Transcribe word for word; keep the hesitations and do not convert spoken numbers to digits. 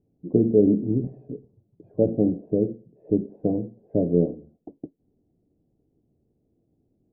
Cottenhous, soixante-sept, sept cents Saverne